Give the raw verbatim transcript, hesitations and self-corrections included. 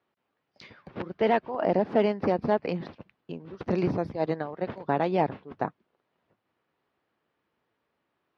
Urterako erreferentziatzat industrializazioaren aurreko garaia hartuta.